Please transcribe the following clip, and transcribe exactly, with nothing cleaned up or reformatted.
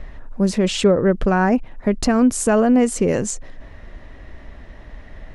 was her short reply, her tone sullen as his.